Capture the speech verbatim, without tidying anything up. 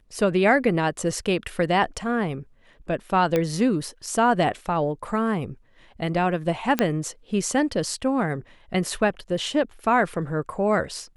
So the Argonauts escaped for that time, but Father Zeus saw that foul crime, and out of the heavens he sent a storm, and swept the ship far from her course.